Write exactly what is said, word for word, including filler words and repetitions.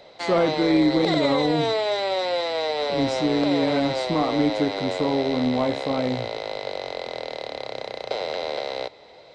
Inside the window is the uh, smart meter control and Wi-Fi